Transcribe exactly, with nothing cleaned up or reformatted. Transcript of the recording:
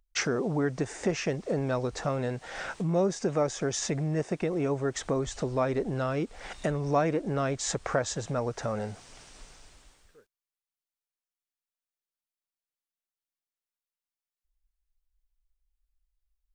We're deficient in melatonin. Most of us are significantly overexposed to light at night, and light at night suppresses melatonin.